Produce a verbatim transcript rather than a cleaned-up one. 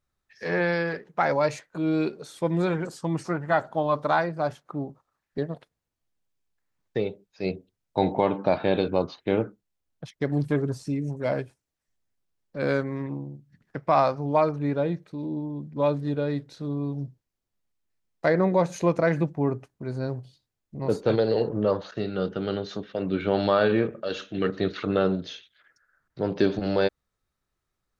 Uh, pá, eu acho que se formos, a, se formos para jogar com laterais, acho que o. Sim, sim. Concordo, Carreiras do lado esquerdo. Acho que é muito agressivo o gajo. Um, epá, do lado direito, do lado direito. Pá, eu não gosto dos laterais do Porto, por exemplo. Não Eu sei. também não, não, sim, não, também não sou fã do João Mário. Acho que o Martim Fernandes não teve uma